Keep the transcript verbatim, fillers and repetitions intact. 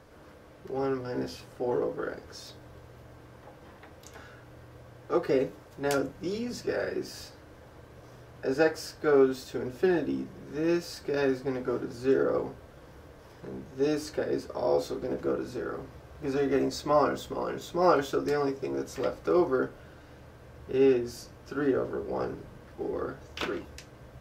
one minus four over x. Okay, now these guys, as x goes to infinity, this guy is going to go to zero, and this guy is also going to go to zero, because they're getting smaller and smaller and smaller, so the only thing that's left over is three over one, or three.